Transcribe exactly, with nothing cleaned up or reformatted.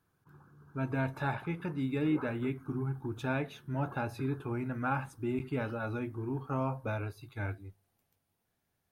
و در تحقیق دیگری در یک گروه کوچک، ما تاثیر توهین محض به یکی از اعضای گروه را بررسی کردیم.